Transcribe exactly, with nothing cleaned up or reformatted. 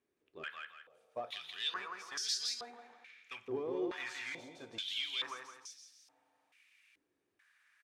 Like, fucking really? Seriously? The world is used to the U S